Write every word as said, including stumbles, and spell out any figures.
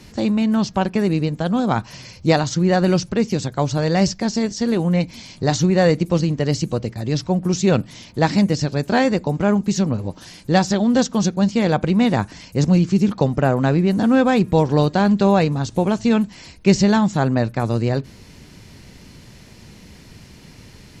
hay menos parque de vivienda nueva y a la subida de los precios a causa de la escasez se le une la subida de tipos de interés hipotecarios. Conclusión, la gente se retrae de comprar un piso nuevo. La segunda es consecuencia de la primera. Es muy difícil comprar una vivienda nueva y por lo tanto hay más población que se lanza al mercado de alquiler.